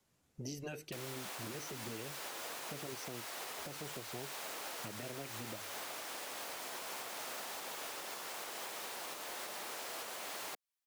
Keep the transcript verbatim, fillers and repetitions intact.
dix-neuf cami de Lesseps-Dair, soixante-cinq trois cent soixante à Bernac-Debat.